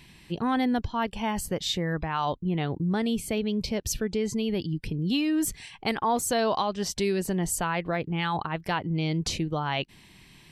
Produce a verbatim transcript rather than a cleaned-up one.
on in the podcast that share about, you know, money saving tips for Disney that you can use. And also, I'll just do as an aside right now, I've gotten into like